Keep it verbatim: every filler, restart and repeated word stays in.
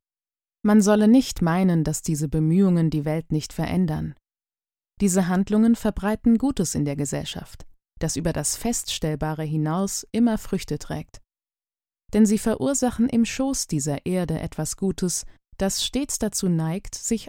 Man solle nicht meinen, dass diese Bemühungen die Welt nicht verändern. Diese Handlungen verbreiten Gutes in der Gesellschaft, das über das Feststellbare hinaus immer Früchte trägt. Denn sie verursachen im Schoß dieser Erde etwas Gutes, das stets dazu neigt, sich